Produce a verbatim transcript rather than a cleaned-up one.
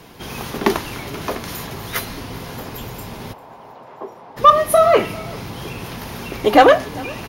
Come on inside. You coming?